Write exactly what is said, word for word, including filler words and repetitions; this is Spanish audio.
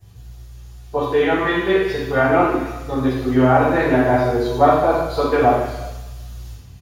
Posteriormente se fue a Londres, donde estudió arte en la casa de subastas Sotheby's.